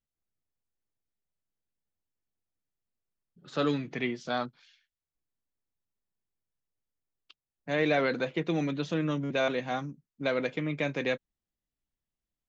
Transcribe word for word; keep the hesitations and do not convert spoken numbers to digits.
Solo un tris. Ay, la verdad es que estos momentos son inolvidables, ¿ah? La verdad es que me encantaría